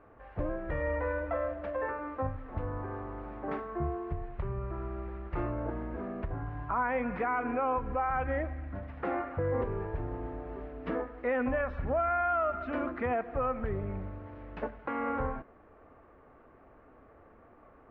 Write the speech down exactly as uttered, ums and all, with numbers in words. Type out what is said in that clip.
I ain't got nobody in this world to care for me.